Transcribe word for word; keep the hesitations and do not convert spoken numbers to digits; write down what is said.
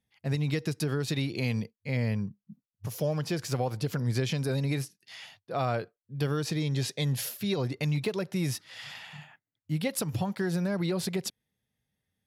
And then you get this diversity in, in performances because of all the different musicians. And then you get this, uh, diversity in just in feel. And you get like these, you get some punkers in there, but you also get some